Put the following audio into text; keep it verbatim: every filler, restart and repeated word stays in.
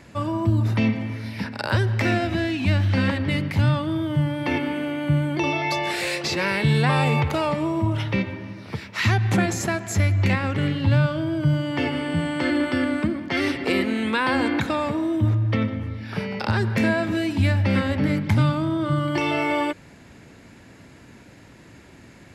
Uncover your honeycombs, shine like gold. High price I'll take out alone. In my coat, uncover your honeycombs.